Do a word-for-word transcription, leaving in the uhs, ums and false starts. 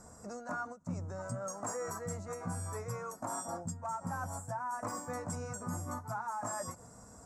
Na multidão desejei o teu corpo abraçar, impedido de parar de